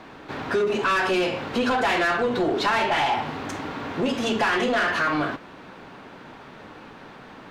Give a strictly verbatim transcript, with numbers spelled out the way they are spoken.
คือพี่อาร์เคพี่เข้าใจนะพูดถูกใช่แต่วิธีการที่นาทำอ่ะ